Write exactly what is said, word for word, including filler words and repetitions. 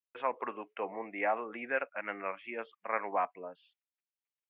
és el productor mundial líder en energies renovables.